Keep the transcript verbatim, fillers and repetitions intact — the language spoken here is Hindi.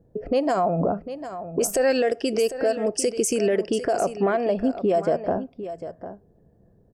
देखने ना आऊंगा। इस तरह लड़की देखकर मुझसे किसी लड़की का अपमान नहीं किया जाता।